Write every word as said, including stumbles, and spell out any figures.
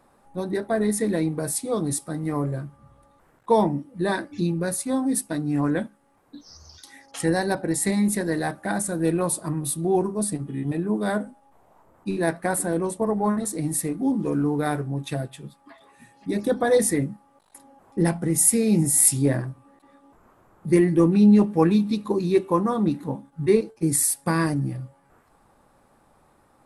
donde aparece la invasión española. Con la invasión española se da la presencia de la Casa de los Habsburgos en primer lugar y la Casa de los Borbones en segundo lugar, muchachos. Y aquí aparece la presencia del dominio político y económico de España.